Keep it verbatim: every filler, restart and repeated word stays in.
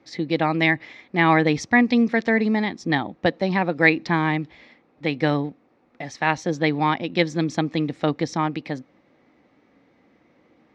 who get on there. Now, are they sprinting for thirty minutes? No, but they have a great time. They go as fast as they want. It gives them something to focus on because